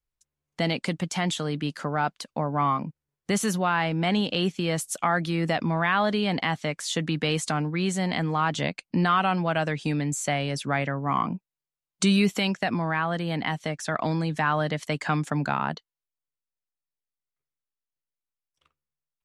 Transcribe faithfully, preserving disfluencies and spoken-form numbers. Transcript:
then it could potentially be corrupt or wrong. This is why many atheists argue that morality and ethics should be based on reason and logic, not on what other humans say is right or wrong. Do you think that morality and ethics are only valid if they come from God?